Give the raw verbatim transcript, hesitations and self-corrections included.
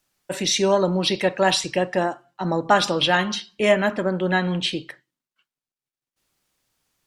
afició a la música clàssica que, amb el pas dels anys, he anat abandonant un xic.